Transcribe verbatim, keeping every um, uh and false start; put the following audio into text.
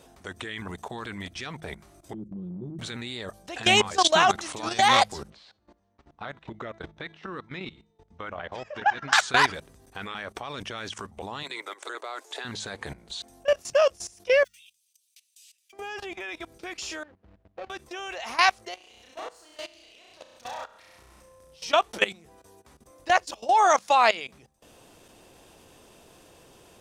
The game recorded me jumping, with my moves in the air, the and game's my allowed to flying do that? Upwards. I'd got the picture of me, but I hope they didn't save it, and I apologized for blinding them for about ten seconds. That sounds scary. Imagine getting a picture of a dude half naked, mostly naked in the dark, jumping. That's horrifying.